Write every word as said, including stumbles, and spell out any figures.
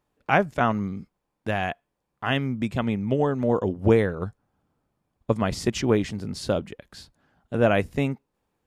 I've found that I'm becoming more and more aware of my situations and subjects, that I think